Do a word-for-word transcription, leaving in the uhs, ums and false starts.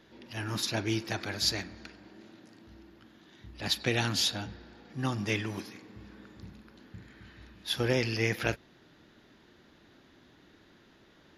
la nostra vita per sempre. La speranza non delude. Sorelle e fratelli,